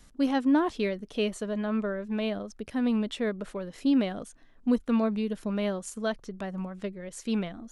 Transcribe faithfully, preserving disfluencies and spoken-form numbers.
We have not here the case of a number of males becoming mature before the females, with the more beautiful males selected by the more vigorous females.